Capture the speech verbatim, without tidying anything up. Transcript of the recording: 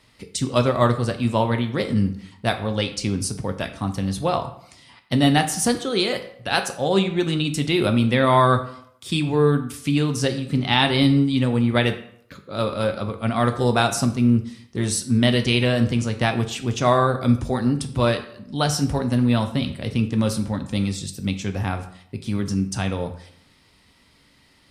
to other articles that you've already written that relate to and support that content as well. And then that's essentially it. That's all you really need to do. I mean, there are keyword fields that you can add in, you know, when you write a, a, a, an article about something, there's metadata and things like that, which, which are important, but less important than we all think. I think the most important thing is just to make sure to have the keywords in the title.